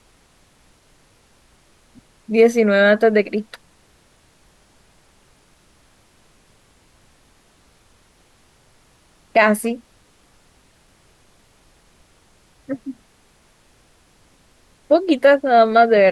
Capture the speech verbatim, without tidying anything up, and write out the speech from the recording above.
diecinueve antes de Cristo. Casi. Poquitas nada más de